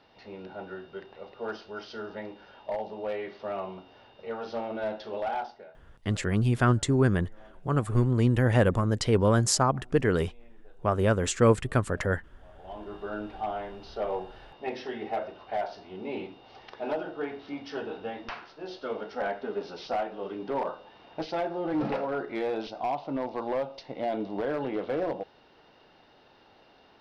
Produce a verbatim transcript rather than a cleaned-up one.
eighteen hundred, but of course we're serving all the way from Arizona to Alaska. Entering, he found two women, one of whom leaned her head upon the table and sobbed bitterly, while the other strove to comfort her. Longer burn time, so make sure you have the capacity you need. Another great feature that makes this stove attractive is a side-loading door. A side-loading door is often overlooked and rarely available.